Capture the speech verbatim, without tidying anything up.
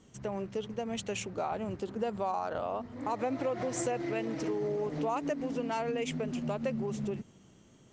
Este un târg de meșteșugari, un târg de vară. Avem produse pentru toate buzunarele și pentru toate gusturile.